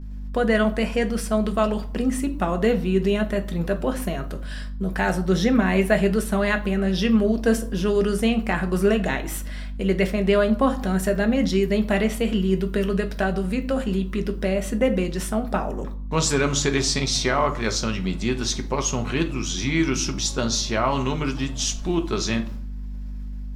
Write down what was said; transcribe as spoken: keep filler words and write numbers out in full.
poderão ter redução do valor principal devido em até trinta por cento. No caso dos demais, a redução é apenas de multas, juros e encargos legais. Ele defendeu a importância da medida em parecer lido pelo deputado Vitor Lippe, do P S D B de São Paulo. Consideramos ser essencial a criação de medidas que possam reduzir o substancial número de disputas entre